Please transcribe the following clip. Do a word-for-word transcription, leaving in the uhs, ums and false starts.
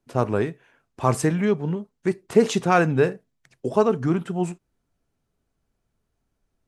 tarlayı. Parselliyor bunu ve tel çit halinde o kadar görüntü bozuk